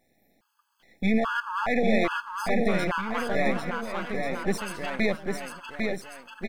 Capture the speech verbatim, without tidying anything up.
You know, right away, something's not right. This, this, this, this,